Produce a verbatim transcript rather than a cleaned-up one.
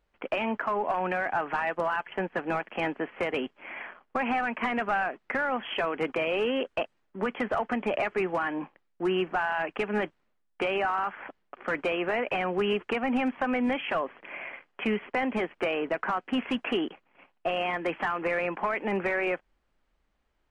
and co-owner of Viable Options of North Kansas City. We're having kind of a girls' show today, which is open to everyone. We've uh, given the day off for David, and we've given him some initials to spend his day. They're called P C T, and they sound very important and very